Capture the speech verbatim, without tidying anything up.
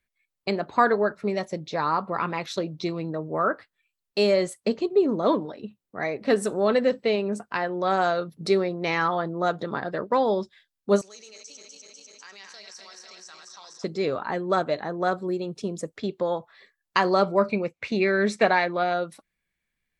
And the part of work for me that's a job where I'm actually doing the work is it can be lonely, right? Because one of the things I love doing now and loved in my other roles was leading a team. I mean, I feel like it's one of the things I'm called to do. I love it. I love leading teams of people. I love working with peers that I love.